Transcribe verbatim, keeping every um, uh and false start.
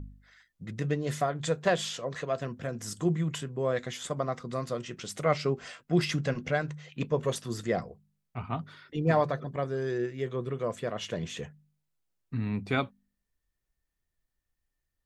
Gdyby nie fakt, że też on chyba ten pręt zgubił, czy była jakaś osoba nadchodząca, on się przestraszył, puścił ten pręt i po prostu zwiał. Aha. I miała tak naprawdę jego druga ofiara szczęście. To ja